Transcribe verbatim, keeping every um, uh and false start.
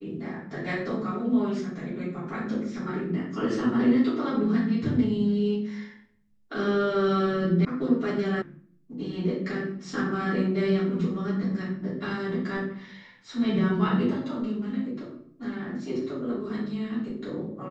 Samarinda. Tergantung kamu mau wisata di Balikpapan atau di Samarinda. Kalau di Samarinda itu pelabuhan gitu di eh de- aku lupa jalan di dekat Samarinda yang ujung banget dekat eh, dekat Sungai Dama gitu atau gimana gitu. Nah, di situ tuh pelabuhannya gitu.